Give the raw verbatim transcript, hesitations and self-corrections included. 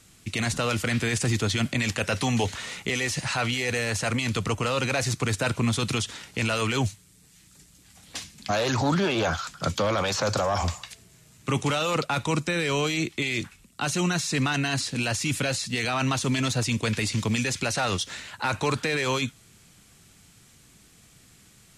y quien ha estado al frente de esta situación en el Catatumbo. Él es Javier Sarmiento. Procurador, gracias por estar con nosotros en la W. A él, Julio, y a, a toda la mesa de trabajo. Procurador, a corte de hoy, eh, hace unas semanas las cifras llegaban más o menos a cincuenta y cinco mil desplazados. A corte de hoy,